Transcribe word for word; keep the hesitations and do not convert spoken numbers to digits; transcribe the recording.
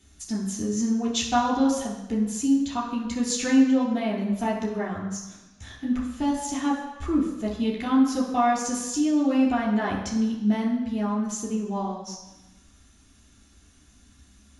instances in which Baldos had been seen talking to a strange old man inside the grounds, and professed to have proof that he had gone so far as to steal away by night to meet men beyond the city walls.